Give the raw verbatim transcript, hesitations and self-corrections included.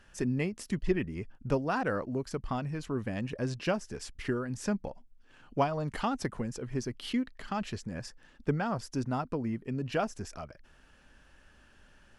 To innate stupidity, the latter looks upon his revenge as justice, pure and simple, while in consequence of his acute consciousness, the mouse does not believe in the justice of it.